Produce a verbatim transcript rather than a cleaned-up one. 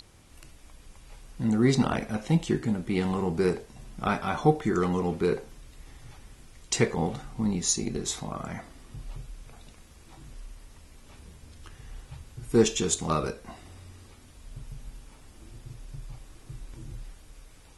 And the reason I, I think you're going to be a little bit, I, I hope you're a little bit tickled when you see this fly. Fish just love it.